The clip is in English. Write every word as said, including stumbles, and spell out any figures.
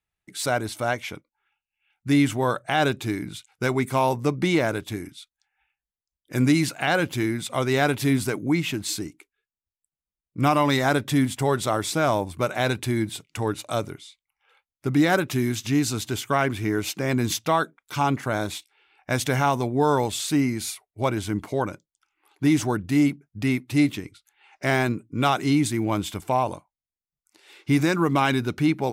satisfaction. These were attitudes that we call the Beatitudes. And these attitudes are the attitudes that we should seek. Not only attitudes towards ourselves, but attitudes towards others. The Beatitudes Jesus describes here stand in stark contrast as to how the world sees what is important. These were deep, deep teachings, and not easy ones to follow. He then reminded the people